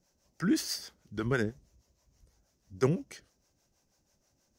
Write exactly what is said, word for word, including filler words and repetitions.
plus de monnaie. Donc,